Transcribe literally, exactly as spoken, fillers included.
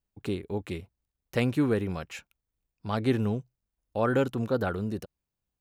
Okay okay, thank you very much. मागीर न्हूं, order तुमकां धाडून दितां.